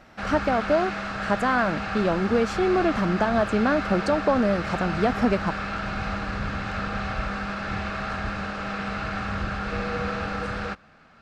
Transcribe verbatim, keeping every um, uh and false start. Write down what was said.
타격은 가장 이 연구의 실무를 담당하지만 결정권은 가장 미약하게 가.